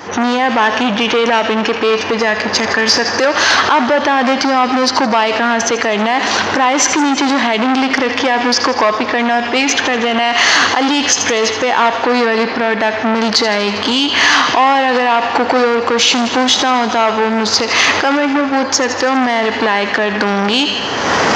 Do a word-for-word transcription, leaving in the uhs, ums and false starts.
नहीं है। बाकी डिटेल आप इनके पेज पे जाके चेक कर सकते हो। अब बता देती हूँ आपने उसको बाय कहाँ से करना है। प्राइस के नीचे जो हेडिंग लिख रखी है आपने उसको कॉपी करना और पेस्ट कर देना है। अली एक्सप्रेस पे आपको ये वाली प्रोडक्ट मिल जाएगी। और अगर आपको कोई और क्वेश्चन पूछना हो तो आप वो मुझसे कमेंट में पूछ सकते हो, मैं रिप्लाई कर दूँगी।